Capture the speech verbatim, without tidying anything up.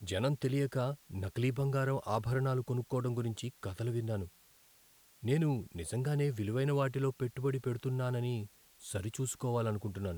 జనం తెలియక నకిలీ బంగారం ఆభరణాలు కొనుక్కోవడం గురించి కథలు విన్నాను. నేను నిజంగానే విలువైన వాటిలో పెట్టుబడి పెడుతున్నానని సరిచూసుకోవాలనుకుంటున్నాను.